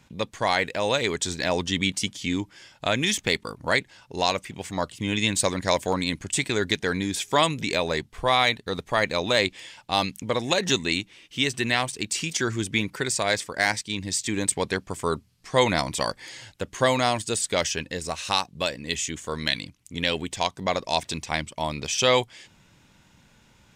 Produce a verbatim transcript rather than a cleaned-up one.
the Pride L A, which is an L G B T Q uh, newspaper, right? A lot of people from our community in Southern California in particular get their news from the L A Pride, or the Pride L A. Um, but allegedly, he has denounced a teacher who's being criticized for asking his students what their preferred pronouns are. The pronouns discussion is a hot button issue for many. You know, we talk about it oftentimes on the show.